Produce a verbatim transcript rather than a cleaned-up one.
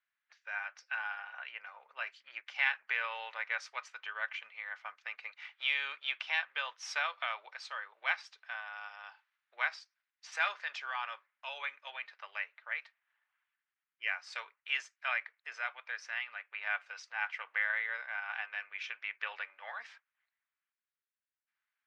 that uh, you know, like you can't build. I guess what's the direction here? If I'm thinking, you you can't build south. Uh, sorry, west, uh, west, south in Toronto, owing owing to the lake, right? Yeah. So is like is that what they're saying? Like we have this natural barrier, uh, and then we should be building north.